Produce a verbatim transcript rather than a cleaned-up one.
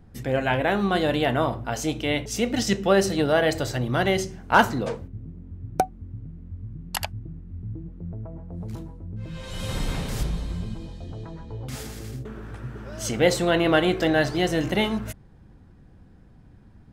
pero la gran mayoría no, así que siempre si puedes ayudar a estos animales, hazlo. Si ves un animalito en las vías del tren,